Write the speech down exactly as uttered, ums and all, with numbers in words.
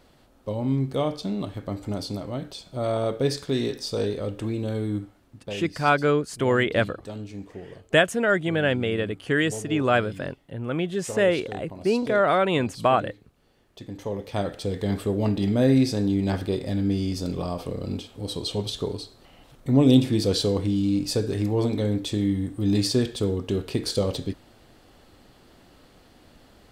Baumgarten, I hope I'm pronouncing that right. Uh, basically, it's a Arduino Chicago story ever. Dungeon crawler. That's an argument I made at a Curious City Live event, and let me just say, I think our audience bought it. To control a character going through a one D maze, and you navigate enemies and lava and all sorts of obstacles. In one of the interviews I saw, he said that he wasn't going to release it or do a Kickstarter